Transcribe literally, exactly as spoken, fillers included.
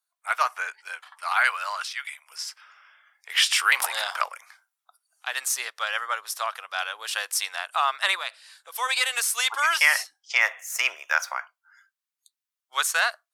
I thought that the, the Iowa L S U game was extremely yeah. compelling. I didn't see it, but everybody was talking about it. I wish I had seen that. Um. Anyway, before we get into sleepers... Well, you can't, can't see me, that's why. What's that?